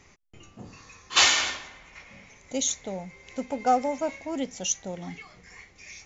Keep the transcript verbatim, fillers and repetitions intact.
ты что тупоголовая курица что ли